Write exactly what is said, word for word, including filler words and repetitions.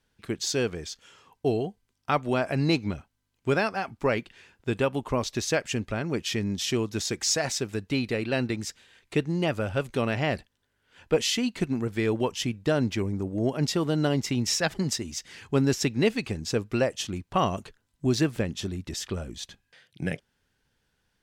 Secret Service, or Abwehr Enigma. Without that break, the double-cross deception plan, which ensured the success of the D-Day landings, could never have gone ahead. But she couldn't reveal what she'd done during the war until the nineteen seventies, when the significance of Bletchley Park was eventually disclosed. Next.